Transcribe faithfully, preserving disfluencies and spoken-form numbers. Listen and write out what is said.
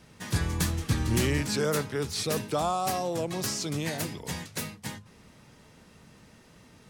Не терпится талому снегу